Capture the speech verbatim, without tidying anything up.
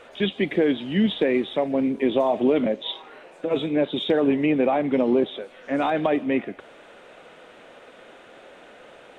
just because you say someone is off limits doesn't necessarily mean that I'm going to listen, and I might make a